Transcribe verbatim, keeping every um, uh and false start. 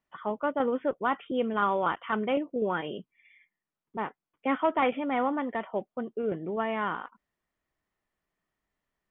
เขาก็จะรู้สึกว่าทีมเราอ่ะทำได้ห่วยแบบแกเข้าใจใช่ไหมว่ามันกระทบคนอื่นด้วยอ่ะ